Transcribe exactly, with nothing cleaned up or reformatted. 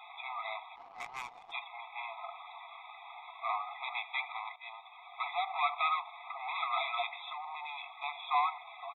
For example, I've got a Premiere, right? I have so many effects on.